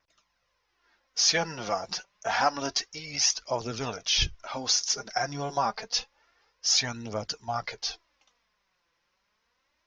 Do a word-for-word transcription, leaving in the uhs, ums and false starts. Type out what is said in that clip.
Sjönvad, a hamlet east of the village, hosts an annual market, Sjönvad Market.